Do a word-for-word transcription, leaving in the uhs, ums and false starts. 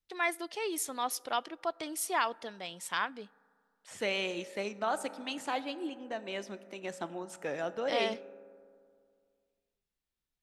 Mais do que isso, nosso próprio potencial também, sabe? Sei, sei. Nossa, que mensagem linda mesmo que tem essa música. Eu adorei. É.